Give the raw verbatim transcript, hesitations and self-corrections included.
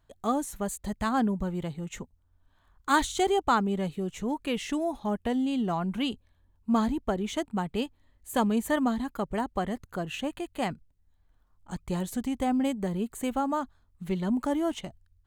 અસ્વસ્થતા અનુભવી રહ્યો છું, આશ્ચર્ય પામી રહ્યો છું કે શું હોટલની લોન્ડ્રી મારી પરિષદ માટે સમયસર મારાં કપડાં પરત કરશે કે કેમ. અત્યાર સુધી તેમણે દરેક સેવામાં વિલંબ કર્યો છે.